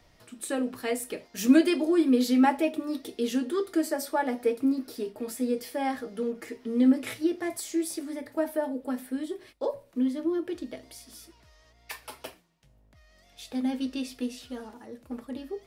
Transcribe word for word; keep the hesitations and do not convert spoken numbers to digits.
toute seule ou presque. Je me débrouille mais j'ai ma technique et je doute que ça soit la technique qui est conseillée de faire, donc ne me criez pas dessus si vous êtes coiffeur ou coiffeuse. Oh, nous avons un petit abs ici. C'est un invité spécial, comprenez-vous?